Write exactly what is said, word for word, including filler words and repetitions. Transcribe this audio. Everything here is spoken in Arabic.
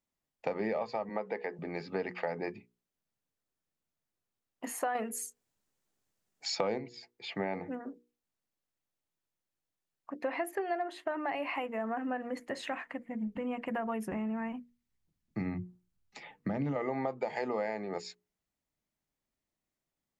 طب ايه اصعب مادة كانت بالنسبة لك في اعدادي؟ الساينس. الساينس، اشمعنى؟ مم. كنت بحس ان انا مش فاهمة اي حاجة مهما الميس تشرح، كانت الدنيا كده بايظة يعني معايا. مم. مع ان العلوم مادة حلوة يعني، بس